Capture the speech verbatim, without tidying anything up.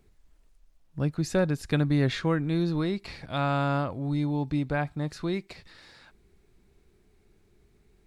like we said, it's going to be a short news week. Uh, we will be back next week.